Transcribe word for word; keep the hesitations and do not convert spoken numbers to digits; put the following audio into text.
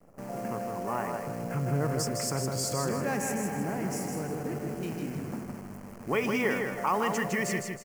I'm nervous and excited to start. You guys seem nice, but a bit picky. Wait here. I'll introduce you to...